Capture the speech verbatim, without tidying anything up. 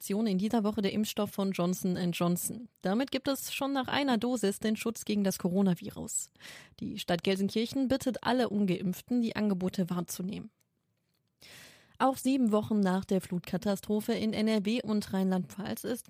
Aktion in dieser Woche der Impfstoff von Johnson and Johnson. Damit gibt es schon nach einer Dosis den Schutz gegen das Coronavirus. Die Stadt Gelsenkirchen bittet alle Ungeimpften, die Angebote wahrzunehmen. Auch sieben Wochen nach der Flutkatastrophe in N R W und Rheinland-Pfalz ist